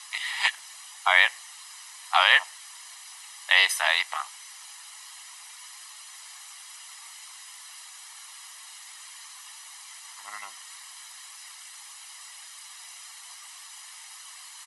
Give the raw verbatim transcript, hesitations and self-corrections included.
A ver, a ver. Esa, ahí, pa. Mm.